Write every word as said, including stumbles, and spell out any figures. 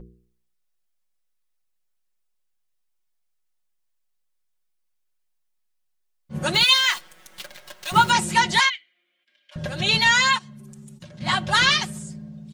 Romina! Lumabas ka dyan! Romina! Labas!